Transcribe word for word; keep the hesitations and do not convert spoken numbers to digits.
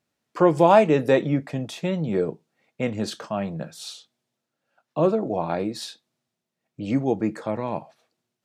provided that you continue in his kindness. Otherwise, you will be cut off.